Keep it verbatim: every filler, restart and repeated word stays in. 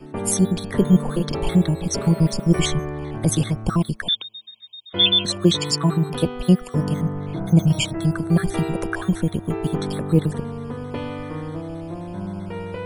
It seemed he couldn't quite depend on his own resolution, as he had thought he could. He wished his arm would get painful again, and then he should think of nothing but the comfort it would be to get rid of it.